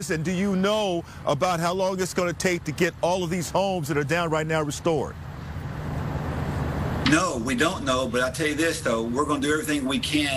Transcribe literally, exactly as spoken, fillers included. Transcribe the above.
And do you know about how long it's going to take to get all of these homes that are down right now restored? No, we don't know, but I tell you this, though, we're going to do everything we can.